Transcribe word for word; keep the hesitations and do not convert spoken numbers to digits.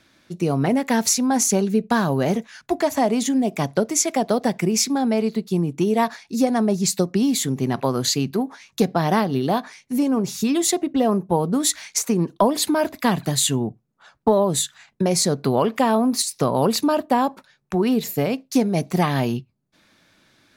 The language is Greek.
Βελτιωμένα καύσιμα Selvi Power που καθαρίζουν εκατό τοις εκατό τα κρίσιμα μέρη του κινητήρα για να μεγιστοποιήσουν την απόδοσή του και παράλληλα δίνουν χίλιους επιπλέον πόντους στην All Smart κάρτα σου. Πώς? Μέσω του All Count στο All Smart App που ήρθε και μετράει.